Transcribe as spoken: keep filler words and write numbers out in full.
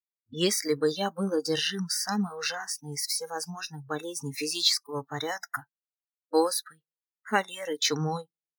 Если бы я был одержим самой ужасной из всевозможных болезней физического порядка, оспой, холерой, чумой